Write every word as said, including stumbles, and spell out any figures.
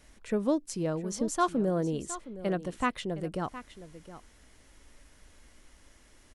Trivulzio was himself a Milanese and of the faction of the Guelph.